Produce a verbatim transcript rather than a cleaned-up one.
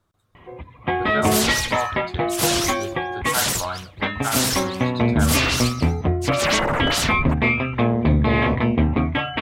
The film was marketed with the tagline "When Bad News to Terror."